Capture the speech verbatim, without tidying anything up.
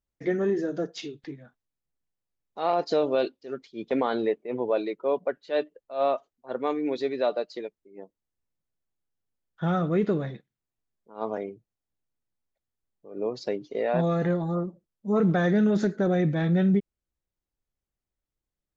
Second वाली ज्यादा अच्छी होती है। हाँ चलो वेल चलो ठीक है मान लेते हैं वो वाली को, बट शायद अ, भरमा भी मुझे भी ज्यादा अच्छी लगती है। हाँ वही तो भाई। हाँ भाई। बोलो सही है यार। और और और बैगन हो सकता है भाई, बैंगन भी।